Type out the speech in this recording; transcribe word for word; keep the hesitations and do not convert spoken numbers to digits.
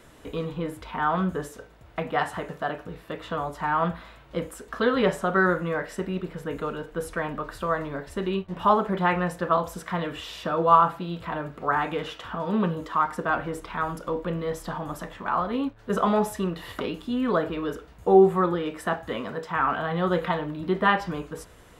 in his town, this, I guess, hypothetically fictional town. It's clearly a suburb of New York City because they go to the Strand bookstore in New York City. And Paul, the protagonist, develops this kind of show-offy, kind of braggish tone when he talks about his town's openness to homosexuality. This almost seemed fakey, like it was overly accepting in the town, and I know they kind of needed that to make this